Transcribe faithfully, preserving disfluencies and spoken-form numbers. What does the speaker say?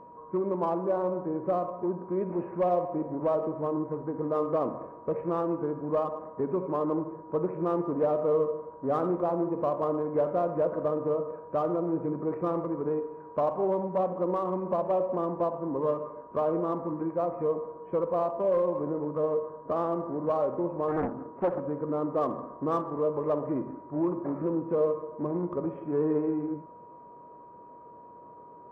चूर्णमाल्यां तेषा पीत विश्वा ते विवाहितुष्मानं सस्ते कल्याणतां दक्षिणां ते पुरा हेतुष्मानं प्रदक्षिणां कुर्यात् यानि कानि च पापानि ज्ञाता ज्ञातकृतानि च तानि प्रदक्षिणां परिवदे पापोऽहं पापकर्माहं पापात्मां पापसम्भव प्रायिमां पुण्डरीकाक्ष शरपाप विनिर्मुक्त तां पूर्वा हेतुष्मानं सस्ते कल्याणतां नाम पूर्वा बगलामुखी पूर्ण पूजनं च महं करिष्ये।